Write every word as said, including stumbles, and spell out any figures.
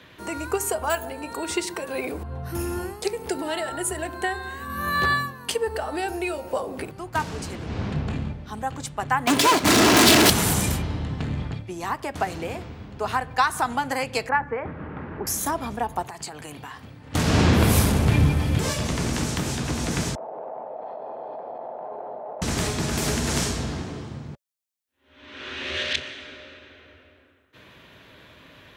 जिंदगी को संवारने की कोशिश कर रही हूँ, लेकिन तुम्हारे आने से लगता है कि मैं कामयाब नहीं हो पाऊंगी। तू का पूछे हमरा कुछ पता नहीं है। बियाह के पहले तोहार का संबंध रहे केकरा से वो सब हमरा पता चल गई बा।